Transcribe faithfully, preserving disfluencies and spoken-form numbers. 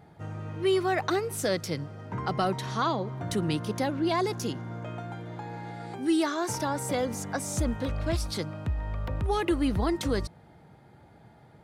We were uncertain about how to make it a reality. We asked ourselves a simple question: what do we want to achieve?